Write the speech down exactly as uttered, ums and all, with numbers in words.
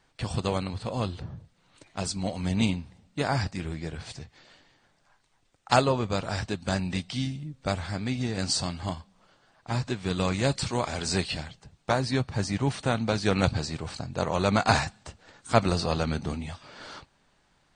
که خداوند متعال از مؤمنین یه عهدی رو گرفته، علاوه بر عهد بندگی بر همه انسان ها عهد ولایت رو عرضه کرد. بعضیا پذیرفتن، بعضیا نپذیرفتن در عالم عهد قبل از عالم دنیا.